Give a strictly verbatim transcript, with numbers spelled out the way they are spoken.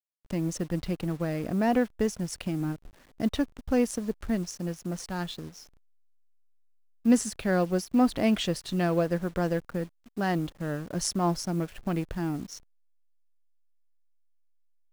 things had been taken away, a matter of business came up, and took the place of the prince and his moustaches. Missus Carroll was most anxious to know whether her brother could lend her a small sum of twenty pounds.